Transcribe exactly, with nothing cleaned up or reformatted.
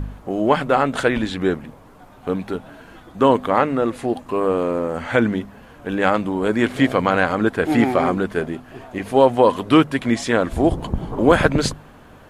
وواحدة عند خليل الجبابلي، فهمت؟ دونك عندنا الفوق حلمي اللي عنده هذه الفيفا معناها عملتها فيفا عملتها هذه، يفو افواغ دو تكنيسيان الفوق وواحد مس